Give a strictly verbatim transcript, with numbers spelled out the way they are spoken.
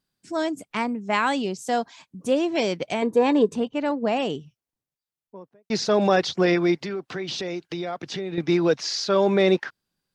influence and value. So David and Danny, take it away. Well, thank you so much, Lee. We do appreciate the opportunity to be with so many